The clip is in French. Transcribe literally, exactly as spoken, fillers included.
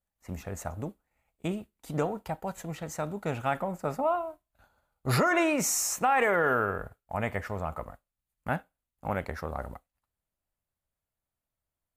c'est Michel Sardou. Et qui d'autre capote sur Michel Sardou que je rencontre ce soir? Julie Snyder! On a quelque chose en commun. Hein? On a quelque chose en commun.